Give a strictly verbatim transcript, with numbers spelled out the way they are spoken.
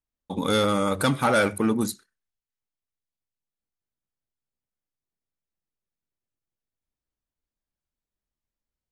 آه، كم حلقة لكل جزء؟